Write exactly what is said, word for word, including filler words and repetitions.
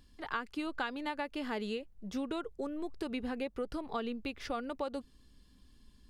Akio কামিনাগাকে হারিয়ে জুডোর উন্মুক্ত বিভাগে প্রথম অলিম্পিক স্বর্ণপদক